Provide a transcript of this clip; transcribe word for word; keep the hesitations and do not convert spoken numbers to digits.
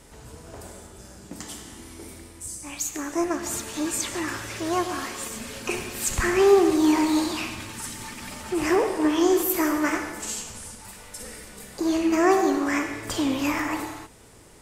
There's not enough space for all three of us. It's fine, Yui. Don't worry so much. You know you want to, really.